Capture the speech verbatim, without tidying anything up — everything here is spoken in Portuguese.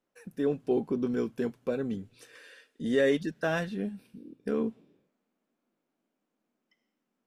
ter um pouco do meu tempo para mim. E aí de tarde eu